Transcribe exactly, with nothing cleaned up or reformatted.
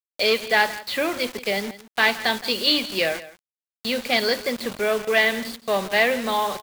If that's true difficult, find something easier. You can listen to programs from very small